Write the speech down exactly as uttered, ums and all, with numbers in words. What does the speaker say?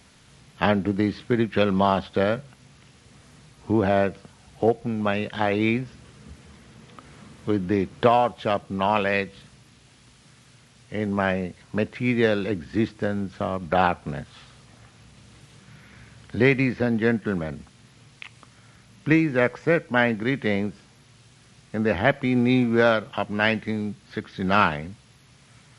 and to the spiritual master who has opened my eyes with the torch of knowledge in my material existence of darkness. Ladies and gentlemen, please accept my greetings in the Happy New Year of nineteen sixty-nine